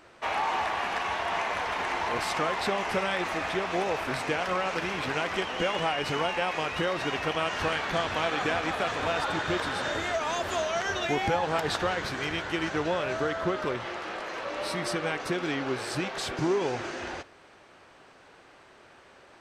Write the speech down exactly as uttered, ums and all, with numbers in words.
Well, strike zone tonight for Jim Wolf is down around the knees. You're not getting belt highs. So right now, Montero's going to come out and try and calm Miley down. He thought the last two pitches were belt high strikes, and he didn't get either one. And very quickly, see some activity with Zeke Spruill.